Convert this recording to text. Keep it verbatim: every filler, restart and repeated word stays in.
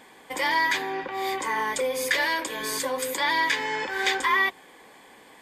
How this girl gets so fat.